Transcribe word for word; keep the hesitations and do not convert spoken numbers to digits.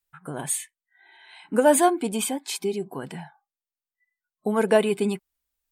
в глаз. Глазам пятьдесят четыре года. У Маргариты Николаевны